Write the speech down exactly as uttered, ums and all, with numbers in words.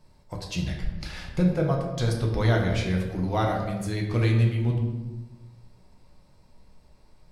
odcinek. Ten temat często pojawia się w kuluarach między kolejnymi